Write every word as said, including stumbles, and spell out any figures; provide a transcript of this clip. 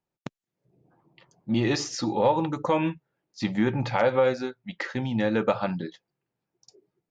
Mir ist zu Ohren gekommen, sie würden teilweise wie Kriminelle behandelt.